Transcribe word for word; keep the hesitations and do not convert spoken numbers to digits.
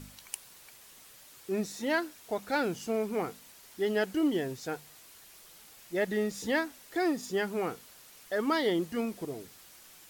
Nsia kɔka nson ho a yɛnya du mmiɛnsa. Yɛde nsia ka nsia ho a ɛma yɛn du nkron.